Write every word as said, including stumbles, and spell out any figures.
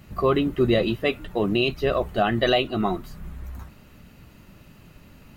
according to their effect or nature of the underlying amounts.